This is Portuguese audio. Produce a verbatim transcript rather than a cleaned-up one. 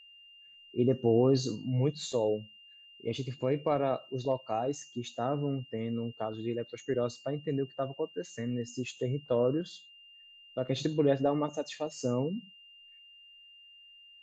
e depois muito sol. E a gente foi para os locais que estavam tendo um caso de leptospirose para entender o que estava acontecendo nesses territórios, para que a gente pudesse dar uma satisfação